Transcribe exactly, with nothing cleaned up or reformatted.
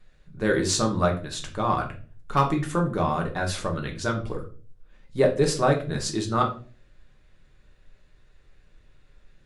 There is some likeness to God, copied from God as from an exemplar. Yet this likeness is not